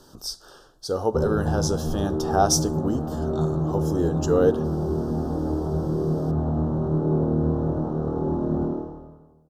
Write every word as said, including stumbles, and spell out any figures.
So I hope everyone has a fantastic week. Um, hopefully you enjoyed.